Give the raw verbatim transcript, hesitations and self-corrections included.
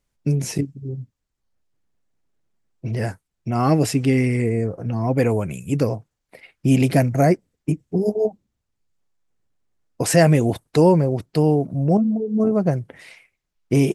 Sí, ya. No, pues sí que, no, pero bonito. Y Lican Ray, y, uh, o sea, me gustó, me gustó muy, muy, muy bacán. Eh,